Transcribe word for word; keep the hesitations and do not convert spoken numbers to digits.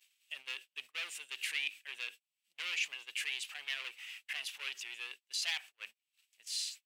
and the, the growth of the tree, or the nourishment of the tree, is primarily transported through the, the sapwood. It's